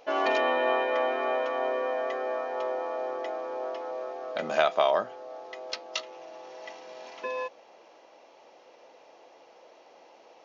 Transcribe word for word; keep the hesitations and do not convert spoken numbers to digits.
And the half hour.